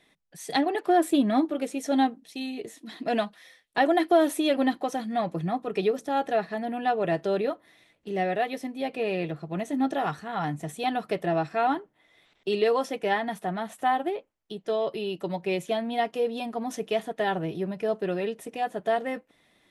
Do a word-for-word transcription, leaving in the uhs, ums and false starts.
S algunas cosas sí, ¿no? Porque sí son a sí, s bueno, algunas cosas sí, algunas cosas no, pues, ¿no? Porque yo estaba trabajando en un laboratorio y la verdad yo sentía que los japoneses no trabajaban, se hacían los que trabajaban y luego se quedaban hasta más tarde y todo y como que decían: "Mira qué bien, cómo se queda hasta tarde". Y yo me quedo: "Pero él se queda hasta tarde".